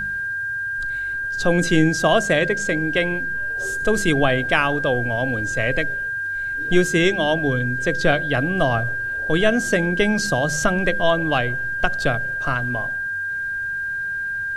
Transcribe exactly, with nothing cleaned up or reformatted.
從前所寫的聖經都是為教導我們寫的，要使我們藉着忍耐和因聖經所生的安慰得着盼望。